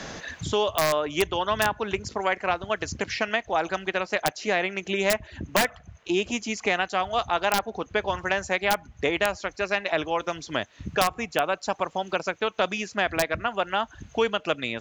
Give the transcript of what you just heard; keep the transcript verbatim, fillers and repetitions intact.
सो so, uh, ये दोनों मैं आपको लिंक्स प्रोवाइड करा दूंगा डिस्क्रिप्शन में। क्वालकॉम की तरफ से अच्छी हायरिंग निकली है, बट एक ही चीज कहना चाहूंगा, अगर आपको खुद पे कॉन्फिडेंस है कि आप डेटा स्ट्रक्चर्स एंड एल्गोरिथम्स में काफी ज्यादा अच्छा परफॉर्म कर सकते हो, तभी इसमें अप्लाई करना, वरना कोई मतलब नहीं है।